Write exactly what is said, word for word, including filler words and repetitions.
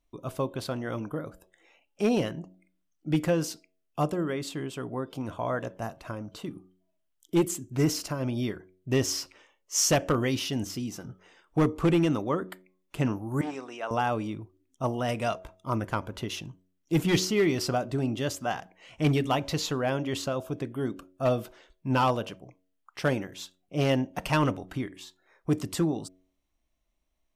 a focus on your own growth. And because other racers are working hard at that time too. It's this time of year, this separation season, where putting in the work can really allow you a leg up on the competition. If you're serious about doing just that, and you'd like to surround yourself with a group of knowledgeable trainers and accountable peers with the tools